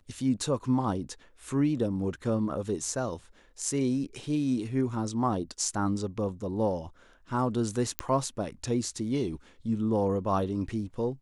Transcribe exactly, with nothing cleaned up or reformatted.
If you took might, freedom would come of itself. See, he who has might stands above the law. How does this prospect taste to you, you law-abiding people?